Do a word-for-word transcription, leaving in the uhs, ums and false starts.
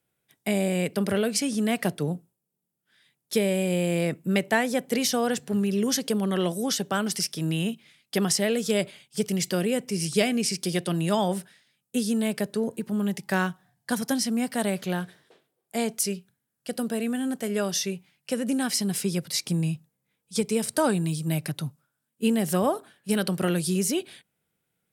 Ε, τον προλόγησε η γυναίκα του και μετά για τρεις ώρες που μιλούσε και μονολογούσε πάνω στη σκηνή και μας έλεγε για την ιστορία της γέννησης και για τον Ιώβ, η γυναίκα του υπομονετικά καθόταν σε μια καρέκλα έτσι και τον περίμενε να τελειώσει και δεν την άφησε να φύγει από τη σκηνή. Γιατί αυτό είναι η γυναίκα του. Είναι εδώ για να τον προλογίζει,